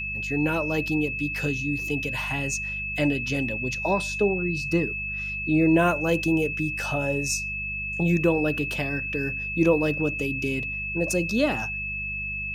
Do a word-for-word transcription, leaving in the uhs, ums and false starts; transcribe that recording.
and you're not liking it because you think it has an agenda, which all stories do. You're not liking it because you don't like a character, you don't like what they did, and it's like, yeah,